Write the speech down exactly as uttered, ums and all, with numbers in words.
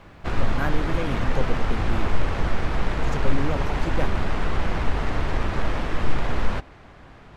ก่อนหน้านี้พี่ก็เห็นตัวปกติดีจะไปรู้ว่าเขาคิดอย่างไร